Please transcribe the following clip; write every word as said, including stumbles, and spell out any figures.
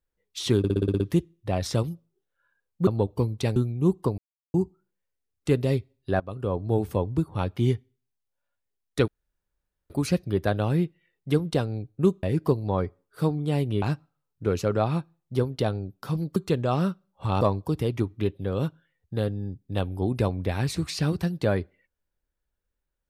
Sự thích đã sống. Bước một con trăng ương nuốt con thú. Trên đây là bản đồ mô phỏng bức họa kia. Trong cuốn sách người ta nói giống trăng nuốt bể con mồi không nhai nghiền, rồi sau đó giống trăng không cất trên đó, họa còn có thể rụt rịch nữa, nên nằm ngủ ròng rã suốt sáu tháng trời.